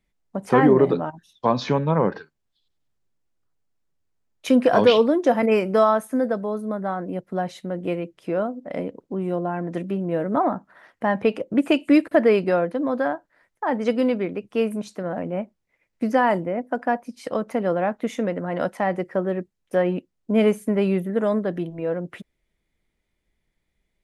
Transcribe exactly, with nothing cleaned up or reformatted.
Otel Tabii mi orada var? pansiyonlar var tabii. Çünkü ada Ağustos, olunca hani doğasını da bozmadan yapılaşma gerekiyor. E, uyuyorlar mıdır bilmiyorum ama ben pek bir tek büyük adayı gördüm. O da sadece günübirlik gezmiştim öyle. Güzeldi fakat hiç otel olarak düşünmedim. Hani otelde kalır da y- neresinde yüzülür onu da bilmiyorum.